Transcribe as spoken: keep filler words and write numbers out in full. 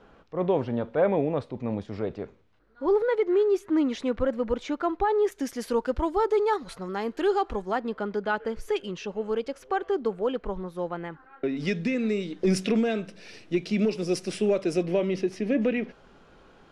Продовження теми у наступному сюжеті. Головна відмінність нинішньої передвиборчої кампанії – стислі сроки проведення, основна інтрига – провладні кандидати. Все інше, говорять експерти, доволі прогнозоване. Єдиний інструмент, який можна застосувати за два місяці виборів